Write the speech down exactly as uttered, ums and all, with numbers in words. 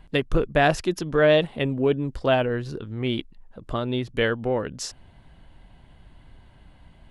They put baskets of bread and wooden platters of meat upon these bare boards.